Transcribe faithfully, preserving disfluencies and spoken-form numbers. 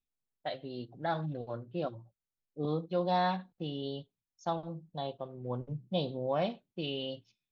tại vì cũng đang muốn kiểu ừ yoga thì xong này còn muốn nhảy múa ấy thì